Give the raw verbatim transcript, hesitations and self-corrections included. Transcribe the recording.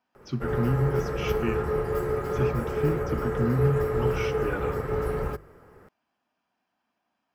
Zu begnügen ist schwer, sich mit viel zu begnügen noch schwerer.